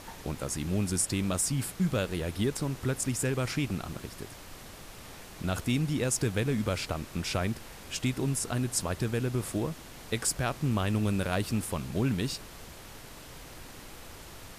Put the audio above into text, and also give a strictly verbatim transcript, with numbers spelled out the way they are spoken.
und das Immunsystem massiv überreagiert und plötzlich selber Schäden anrichtet. Nachdem die erste Welle überstanden scheint, steht uns eine zweite Welle bevor? Expertenmeinungen reichen von mulmig